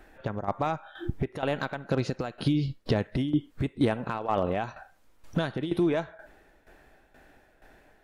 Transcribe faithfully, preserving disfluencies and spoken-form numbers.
jam berapa, feed kalian akan ke reset lagi jadi feed yang awal ya. Nah, jadi itu ya.